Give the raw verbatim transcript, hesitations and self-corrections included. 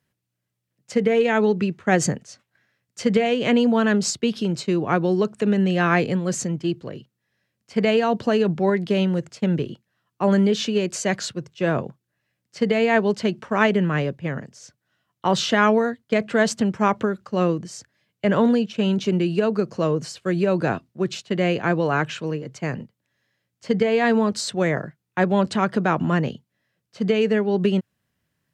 Today, I will be present. Today, anyone I'm speaking to, I will look them in the eye and listen deeply. Today, I'll play a board game with Timby. I'll initiate sex with Joe. Today, I will take pride in my appearance. I'll shower, get dressed in proper clothes, and only change into yoga clothes for yoga, which today I will actually attend. Today, I won't swear. I won't talk about money. Today, there will be